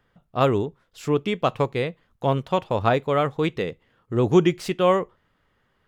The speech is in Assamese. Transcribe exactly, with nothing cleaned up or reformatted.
আৰু শ্ৰুতি পাঠকে কণ্ঠত সহায় কৰাৰ সৈতে ৰঘু দীক্ষিতৰ